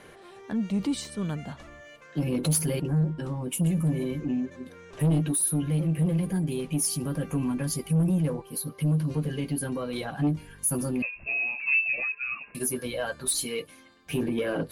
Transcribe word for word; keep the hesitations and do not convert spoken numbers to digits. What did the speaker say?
안 뒤뒤시 쏘는다. 네, 도스레나 춘주군의 변에 도스레 변에 레단데 디스심바다 좀 만들어서 테마니래 오케서 테마 통보들 레드 잠바야 아니 삼삼 이것이야 도시 필이야